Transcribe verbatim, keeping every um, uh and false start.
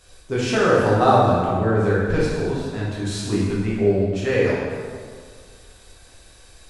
The sheriff allowed them to wear their pistols and to sleep in the old jail.